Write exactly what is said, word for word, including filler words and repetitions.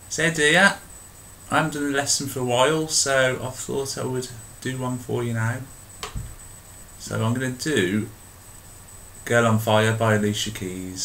So dear, I haven't done a lesson for a while, so I thought I would do one for you now. So I'm going to do Girl on Fire by Alicia Keys.